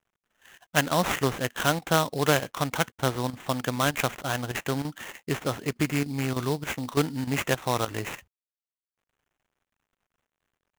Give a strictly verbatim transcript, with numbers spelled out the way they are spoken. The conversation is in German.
Ein Ausschluss Erkrankter oder Kontaktpersonen von Gemeinschaftseinrichtungen ist aus epidemiologischen Gründen nicht erforderlich.